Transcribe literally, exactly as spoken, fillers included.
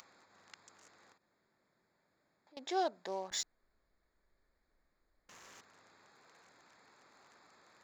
Идет дождь.